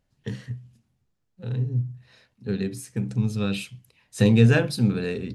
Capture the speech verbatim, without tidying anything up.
Aynen. Öyle bir sıkıntımız var. Sen gezer misin böyle